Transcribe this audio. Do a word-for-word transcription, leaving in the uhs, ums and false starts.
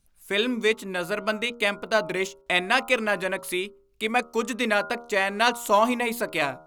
Film ਵਿੱਚ ਨਜ਼ਰਬੰਦੀ camp ਦਾ ਦ੍ਰਿਸ਼ ਇੰਨਾ ਘਿਰਨਾਜਨਕ ਸੀ ਕਿ ਮੈਂ ਕੁੱਝ ਦਿਨਾਂ ਤੱਕ ਚੈਨ ਨਾਲ ਸੌਂ ਹੀ ਨਹੀਂ ਸਕਿਆ।